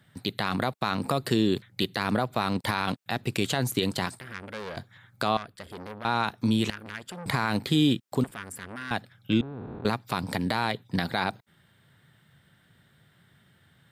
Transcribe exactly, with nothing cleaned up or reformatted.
ติดตามรับฟังก็คือติดตามรับฟังทางแอปพลิเคชันเสียงจากทหารเรือก็จะเห็นได้ว่ามีหลากหลายช่องทางที่คุณฟังสามารถรับฟังกันได้นะครับ